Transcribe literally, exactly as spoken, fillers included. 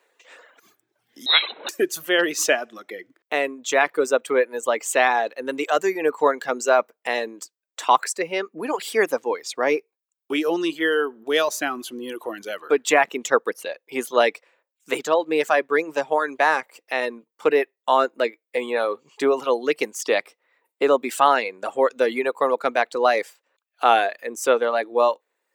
It's very sad looking. And Jack goes up to it and is like sad. And then the other unicorn comes up and talks to him. We don't hear the voice, right? We only hear whale sounds from the unicorns ever. But Jack interprets it. He's like, they told me if I bring the horn back and put it on, like, and, you know, do a little lick and stick, it'll be fine. The hor- the unicorn will come back to life. Uh, and so they're like, well,